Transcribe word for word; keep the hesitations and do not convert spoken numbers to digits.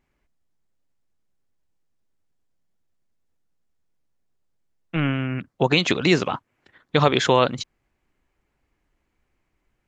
嗯，我给你举个例子吧，就好比说你